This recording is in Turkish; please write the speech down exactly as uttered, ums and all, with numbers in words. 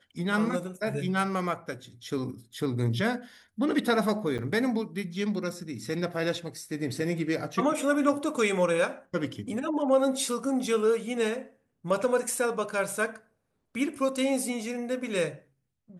İnanmak da, inanmamak da çıl, çılgınca. Bunu bir tarafa koyuyorum. Benim bu dediğim burası değil. Seninle paylaşmak istediğim, senin gibi açık. Ama şuna bir nokta koyayım oraya. Tabii ki. İnanmamanın çılgıncalığı yine matematiksel bakarsak bir protein zincirinde bile